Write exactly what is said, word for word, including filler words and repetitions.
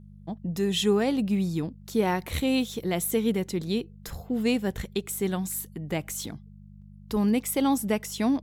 de Joël Guyon, qui a créé la série d'ateliers « Trouver votre excellence d'action ». Ton excellence d'action